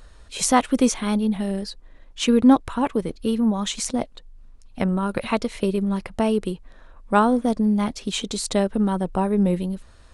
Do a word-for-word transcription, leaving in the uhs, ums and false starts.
She sat with his hand in hers. She would not part with it even while she slept, and Margaret had to feed him like a baby, rather than that he should disturb her mother by removing it.